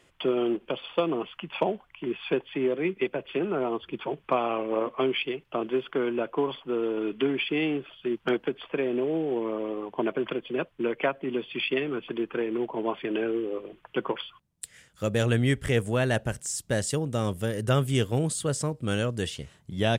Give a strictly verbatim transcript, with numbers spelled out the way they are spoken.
Une personne en ski de fond qui se fait tirer et patine en ski de fond par euh, un chien, tandis que la course de deux chiens, c'est un petit traîneau euh, qu'on appelle trottinette. Le quatre et le six chiens, ben, c'est des traîneaux conventionnels euh, de course. Robert Lemieux prévoit la participation d'env- d'environ soixante meneurs de chiens. Il y a